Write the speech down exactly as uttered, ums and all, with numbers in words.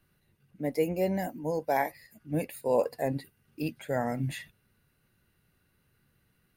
Medingen, Muhlbach, Montfort and Étrange.